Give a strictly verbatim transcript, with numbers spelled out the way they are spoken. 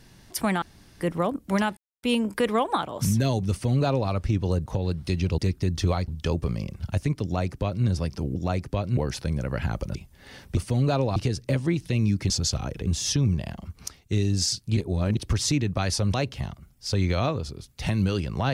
We're not good role. We're not being good role models. No, the phone got a lot of people that call it digital addicted to I, dopamine. I think the like button is like the like button, worst thing that ever happened to me. The phone got a lot because everything you can society consume now is, well, it's preceded by some like count. So you go, oh, this is ten million likes.